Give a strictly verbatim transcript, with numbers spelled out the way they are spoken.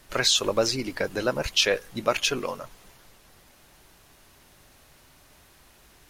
presso la Basilica della Mercè di Barcellona.